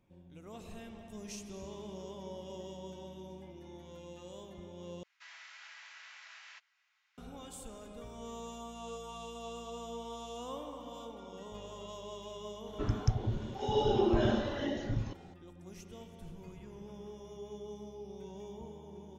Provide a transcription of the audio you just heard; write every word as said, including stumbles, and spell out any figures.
لروحم قشتو